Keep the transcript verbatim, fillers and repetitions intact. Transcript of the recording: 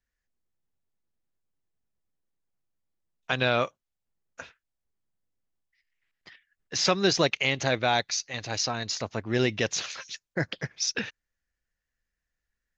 I know some of this like anti-vax, anti-science stuff like really gets on my nerves.